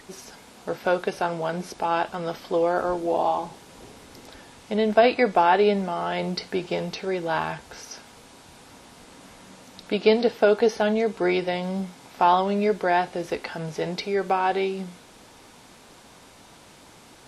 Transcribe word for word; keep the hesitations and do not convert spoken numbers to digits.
or focus on one spot on the floor or wall. And invite your body and mind to begin to relax. Begin to focus on your breathing, following your breath as it comes into your body